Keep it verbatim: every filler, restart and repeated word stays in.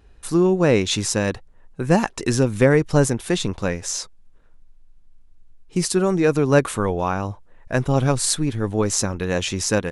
flew away, she said, "That is a very pleasant fishing place." He stood on the other leg for a while, and thought how sweet her voice sounded as she said it.